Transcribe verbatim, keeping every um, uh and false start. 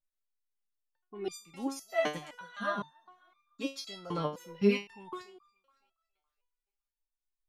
Und mit Bewusstsein, aha, jetzt stehen wir noch auf dem Höhepunkt.